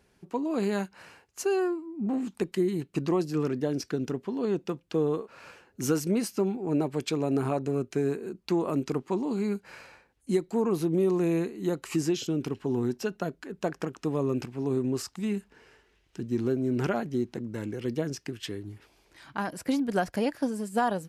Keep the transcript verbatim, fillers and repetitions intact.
Антропологія – це був такий підрозділ радянської антропології, тобто за змістом вона почала нагадувати ту антропологію, яку розуміли як фізичну антропологію. Це так, так трактували антропологію в Москві, тоді Ленінграді і так далі, радянські вчені. А скажіть, будь ласка, як зараз